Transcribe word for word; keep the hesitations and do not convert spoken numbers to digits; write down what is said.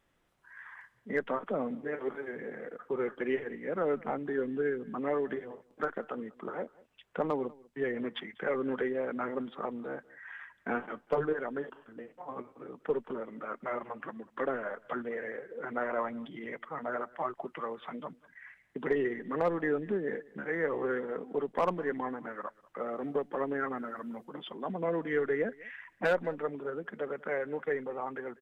எங்க தாத்தா வந்து ஒரு ஒரு பெரிய அறிஞர். அதை தாண்டி வந்து மன்னாருடைய கட்டமைப்புல தன்னை ஒரு பகுதியை இணைச்சிக்கிட்டு அதனுடைய நகரம் சார்ந்த பல்வேறு அமைப்புகளையும் பொறுப்புல இருந்தார். நகரமன்றம் உட்பட பல்வேறு நகர வங்கி, அப்புறம் நகர பால் கூட்டுறவு சங்கம், இப்படி மன்னார்குடி வந்து நிறைய ஒரு ஒரு பாரம்பரியமான நகரம், ரொம்ப பழமையான நகரம்னு கூட சொல்லலாம். மன்னார்குடியுடைய நகர்மன்றம்ங்கிறது கிட்டத்தட்ட நூற்றி ஐம்பது ஆண்டுகள்